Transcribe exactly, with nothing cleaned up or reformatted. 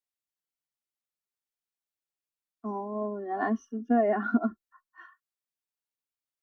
哦，原来是这样。